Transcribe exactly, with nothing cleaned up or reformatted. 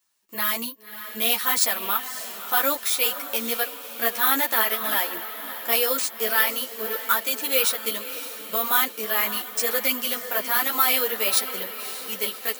നാനി, നേഹ ശർമ്മ, ഫറൂഖ് ഷെയ്ഖ് എന്നിവർ പ്രധാന താരങ്ങളായും കയോസ് ഇറാനി ഒരു അതിഥി വേഷത്തിലും ബൊമാൻ ഇറാനി ചെറുതെങ്കിലും പ്രധാനമായ ഒരു വേഷത്തിലും ഇതിൽ